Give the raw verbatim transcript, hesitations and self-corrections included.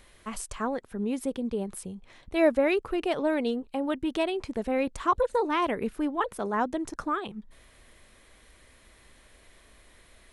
Has talent for music and dancing. They are very quick at learning and would be getting to the very top of the ladder if we once allowed them to climb.